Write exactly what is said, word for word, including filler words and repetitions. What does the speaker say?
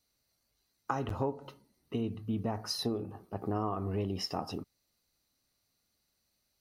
I'd hoped they'd be back soon, but now I'm really starting.